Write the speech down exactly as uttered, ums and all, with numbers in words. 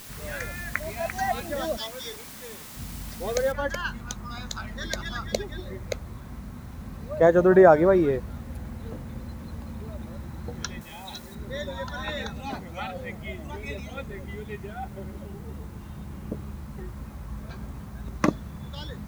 क्या चतुर्थी आ गई भाई ये